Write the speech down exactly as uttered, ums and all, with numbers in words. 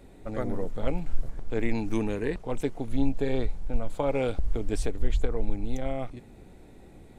European, Rin Dunăre. Cu alte cuvinte, în afară că o deservește România,